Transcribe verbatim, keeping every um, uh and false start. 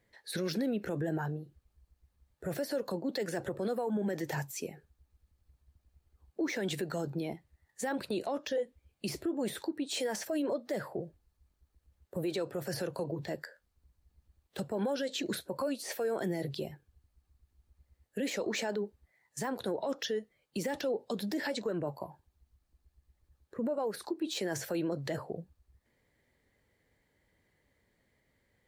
z różnymi problemami. Profesor Kogutek zaproponował mu medytację. Usiądź wygodnie, zamknij oczy i spróbuj skupić się na swoim oddechu, powiedział profesor Kogutek. To pomoże ci uspokoić swoją energię. Rysio usiadł, zamknął oczy i zaczął oddychać głęboko. Próbował skupić się na swoim oddechu.